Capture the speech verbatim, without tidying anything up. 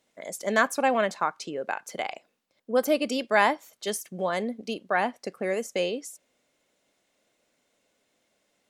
And that's what I want to talk to you about today. We'll take a deep breath, just one deep breath to clear the space.